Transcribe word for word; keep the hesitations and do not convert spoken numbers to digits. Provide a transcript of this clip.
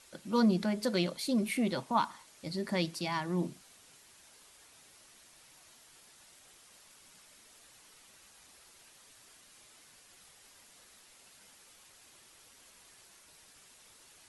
如果你对这个有兴趣的话，也是可以加入。